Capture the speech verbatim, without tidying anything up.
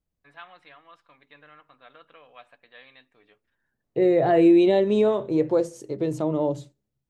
Pensamos si íbamos compitiendo el uno contra el otro o hasta que ya viene el tuyo. Eh, adivina el mío y después eh, pensá uno vos.